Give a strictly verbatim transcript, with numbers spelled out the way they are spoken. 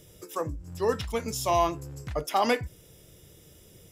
from George Clinton's song Atomic